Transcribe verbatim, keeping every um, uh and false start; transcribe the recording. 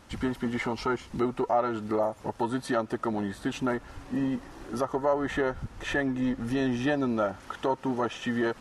pięć pięćdziesiąt sześć był tu areszt dla opozycji antykomunistycznej i zachowały się księgi więzienne, kto tu właściwie